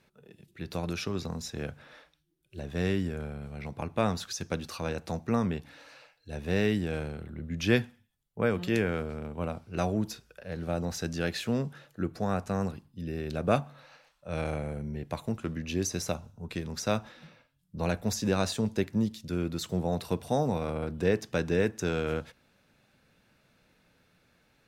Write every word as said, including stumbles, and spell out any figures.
pléthore de choses. Hein. C'est la veille, euh, j'en parle pas, hein, parce que c'est pas du travail à temps plein, mais la veille, euh, le budget. Ouais, ok, euh, voilà, la route, elle va dans cette direction, le point à atteindre, il est là-bas, euh, mais par contre, le budget, c'est ça. Ok, donc ça, dans la considération technique de, de ce qu'on va entreprendre, euh, dette, pas dette, euh,